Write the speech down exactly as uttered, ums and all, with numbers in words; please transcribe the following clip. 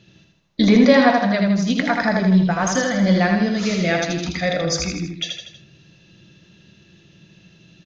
Linde hat an der Musikakademie Basel eine langjährige Lehrtätigkeit ausgeübt.